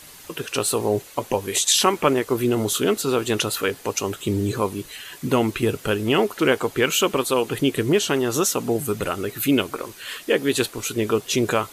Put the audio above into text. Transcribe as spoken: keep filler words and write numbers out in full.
Dotychczasową opowieść. Szampan jako wino musujące zawdzięcza swoje początki mnichowi Dom Pierre Perignon, który jako pierwszy opracował technikę mieszania ze sobą wybranych winogron. Jak wiecie z poprzedniego odcinka,